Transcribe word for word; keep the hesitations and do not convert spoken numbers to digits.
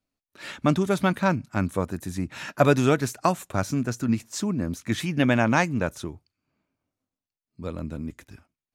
»Man tut, was man kann«, antwortete sie, »aber du solltest aufpassen, dass du nicht zunimmst. Geschiedene Männer neigen dazu.« Wallander nickte.